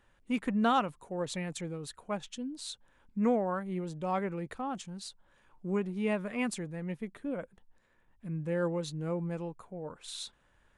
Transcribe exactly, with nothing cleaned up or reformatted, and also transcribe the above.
He could not, of course, answer those questions, nor, he was doggedly conscious, would he have answered them if he could, and there was no middle course.